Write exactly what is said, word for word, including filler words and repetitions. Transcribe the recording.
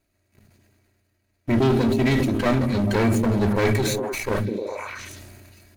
We will continue to come and go from the breakers shortly.